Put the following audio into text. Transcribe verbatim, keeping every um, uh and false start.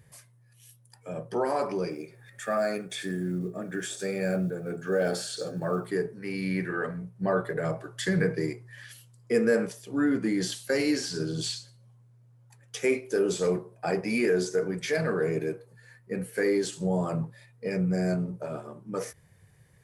uh, broadly trying to understand and address a market need or a market opportunity. And then through these phases, take those ideas that we generated in phase one and then uh,